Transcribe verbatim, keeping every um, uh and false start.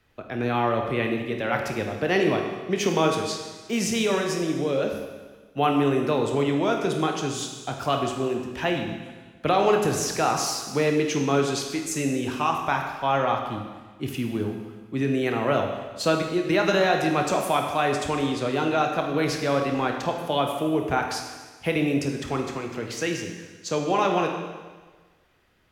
and the R L P A need to get their act together. But anyway, Mitchell Moses, is he or isn't he worth one million dollars? Well, you're worth as much as a club is willing to pay you. But I wanted to discuss where Mitchell Moses fits in the halfback hierarchy, if you will, within the N R L. So the, the other day I did my top five players twenty years or younger. A couple of weeks ago I did my top five forward packs heading into the twenty twenty-three season. So what I want to